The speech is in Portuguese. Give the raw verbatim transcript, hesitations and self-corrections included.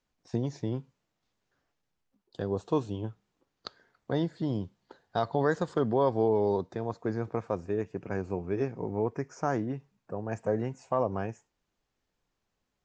Sim, sim, que é gostosinho. Mas enfim, a conversa foi boa, vou ter umas coisinhas pra fazer aqui pra resolver. Eu vou ter que sair, então mais tarde a gente se fala mais.